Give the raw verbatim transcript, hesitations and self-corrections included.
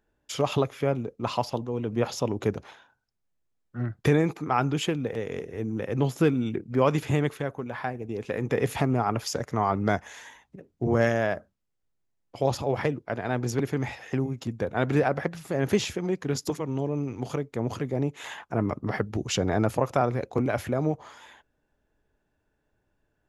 اشرح لك فيها اللي حصل بقى واللي بيحصل وكده. مم. تننت ما عندوش ال- ال- النقطة اللي بيقعد يفهمك فيها كل حاجة دي. لا، انت افهم على نفسك نوعا ما. وهو هو حلو. انا انا بالنسبه لي فيلم حلو جدا. انا بل- انا بحب انا فيش فيلم كريستوفر نولان مخرج كمخرج يعني انا ما بحبوش. يعني انا اتفرجت على كل افلامه.